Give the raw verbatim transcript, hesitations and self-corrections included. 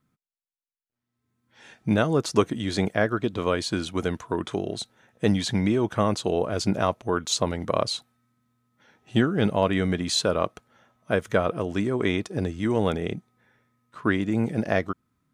Now let's look at using aggregate devices within Pro Tools and using Mio Console as an outboard summing bus. Here in Audio MIDI Setup, I've got a Leo eight and a U L N eight creating an aggregate